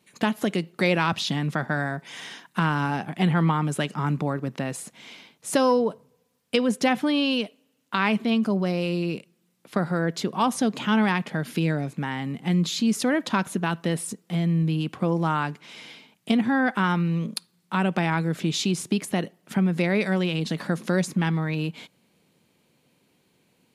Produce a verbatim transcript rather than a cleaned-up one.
that's like a great option for her. Uh, and her mom is like on board with this. So it was definitely, I think, a way for her to also counteract her fear of men. And she sort of talks about this in the prologue. In her um, autobiography, she speaks that from a very early age, like her first memory